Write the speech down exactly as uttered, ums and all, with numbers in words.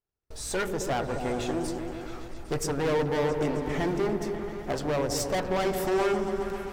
Surface applications, it's available in pendant as well as step-light form.